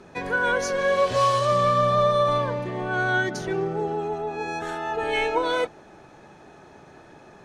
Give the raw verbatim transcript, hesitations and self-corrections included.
他是我的主，为我